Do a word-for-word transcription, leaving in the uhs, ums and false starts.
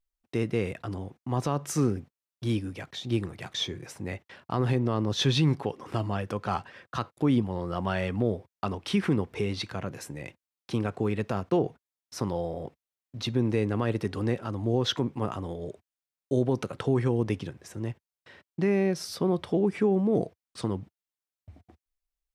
でで、あの、マザーツーギーグ逆襲、ギーグの逆襲ですね。あの辺のあの主人公の名前とか、かっこいいものの名前も、あの寄付のページからですね、金額を入れた後、その自分で名前入れてドネ、あの申し込み、まあ、あの応募とか投票できるんですよね。で、その投票も、その